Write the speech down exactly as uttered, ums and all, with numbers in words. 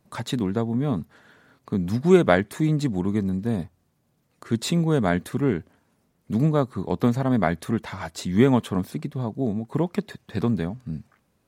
같이 놀다 보면 그 누구의 말투인지 모르겠는데 그 친구의 말투를 누군가 그 어떤 사람의 말투를 다 같이 유행어처럼 쓰기도 하고 뭐 그렇게 되, 되던데요. 음.